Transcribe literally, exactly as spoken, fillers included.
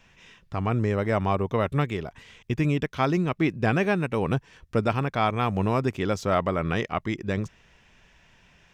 තමන් මේ වගේ අමාරුවක වැටුණා කියලා. ඉතින් ඊට කලින් අපි දැනගන්නට ඕන ප්‍රධාන කාරණා මොනවද කියලා සොයා බලන්නයි අපි දැන්